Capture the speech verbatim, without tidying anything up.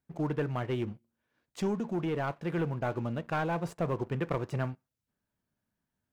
കൂടുതൽ മഴയും ചൂട് കൂടിയ രാത്രികളും ഉണ്ടാകുമെന്ന് കാലാവസ്ഥാ വകുപ്പിന്റെ പ്രവചനം.